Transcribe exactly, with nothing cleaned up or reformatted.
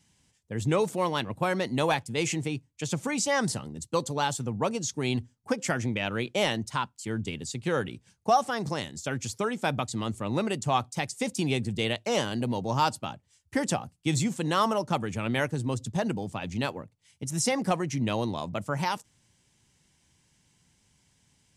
There's no four-line requirement, no activation fee, just a free Samsung that's built to last with a rugged screen, quick charging battery, and top-tier data security. Qualifying plans start at just thirty-five bucks a month for unlimited talk, text, fifteen gigs of data, and a mobile hotspot. Pure Talk gives you phenomenal coverage on America's most dependable five G network. It's the same coverage you know and love, but for half